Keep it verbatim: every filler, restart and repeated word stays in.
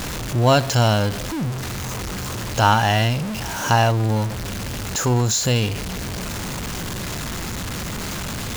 What do I have to say?